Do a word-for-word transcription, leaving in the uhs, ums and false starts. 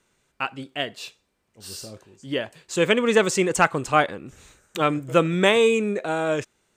at the edge of the circles. Yeah. So if anybody's ever seen Attack on Titan, um, the main uh,